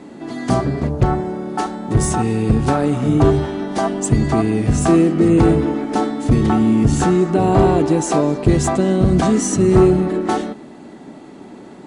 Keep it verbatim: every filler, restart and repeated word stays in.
Você vai rir sem perceber. Felicidade é só questão de ser.